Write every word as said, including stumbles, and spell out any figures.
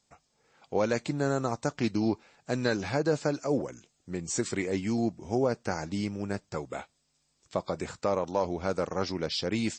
ولكننا نعتقد أن الهدف الأول من سفر أيوب هو تعليمنا التوبة، فقد اختار الله هذا الرجل الشريف